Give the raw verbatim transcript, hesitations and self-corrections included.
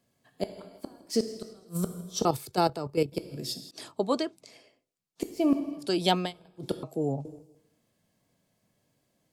θα άξιζε το να δώσω αυτά τα οποία κέρδισε. Οπότε, τι σημαίνει αυτό για μένα που το ακούω?